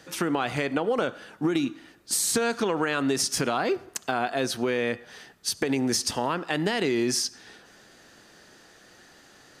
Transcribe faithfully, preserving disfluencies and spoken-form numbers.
through my head, and I want to really circle around this today uh, as we're spending this time, and that is